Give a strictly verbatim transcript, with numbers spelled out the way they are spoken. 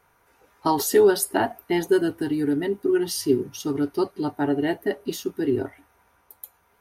El seu estat és de deteriorament progressiu, sobretot la part dreta i superior.